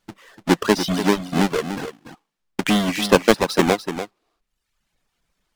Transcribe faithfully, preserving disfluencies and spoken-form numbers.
de précisions nouvelles. Et puis juste après, forcément, c'est bon.